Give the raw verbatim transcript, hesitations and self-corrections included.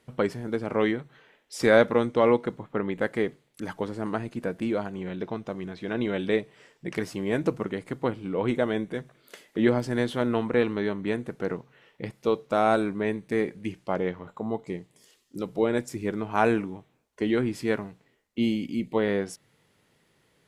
los países en desarrollo sea de pronto algo que pues permita que las cosas sean más equitativas a nivel de contaminación, a nivel de, de crecimiento, porque es que pues lógicamente ellos hacen eso en nombre del medio ambiente, pero es totalmente disparejo, es como que no pueden exigirnos algo que ellos hicieron y, y pues